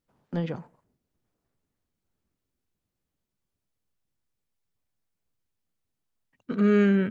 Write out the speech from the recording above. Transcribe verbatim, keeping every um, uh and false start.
那种。嗯，